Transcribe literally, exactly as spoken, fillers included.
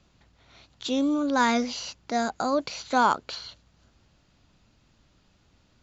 Jim likes the old socks.